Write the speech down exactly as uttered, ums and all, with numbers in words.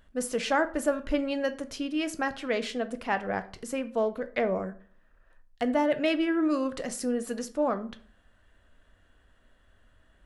Mister Sharp is of opinion that the tedious maturation of the cataract is a vulgar error, and that it may be removed as soon as it is formed.